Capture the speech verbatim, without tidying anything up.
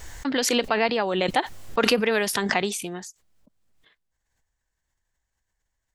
ejemplo, sí le pagaría boleta, porque primero están carísimas.